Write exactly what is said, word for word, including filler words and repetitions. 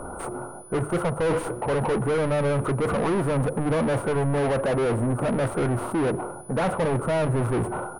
There's different folks, quote-unquote, gerrymandering for different reasons, and you don't necessarily know what that is, and you can't necessarily see it. And that's one of the challenges is